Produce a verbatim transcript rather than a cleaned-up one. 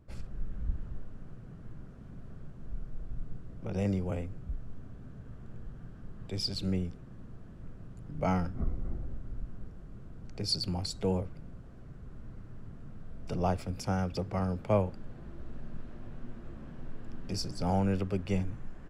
But anyway, this is me, Burn. This is my story. The life and times of Burn Poe. This is only the beginning.